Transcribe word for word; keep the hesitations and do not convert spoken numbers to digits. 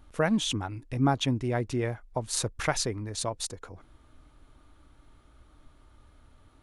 Frenchman imagined the idea of suppressing this obstacle.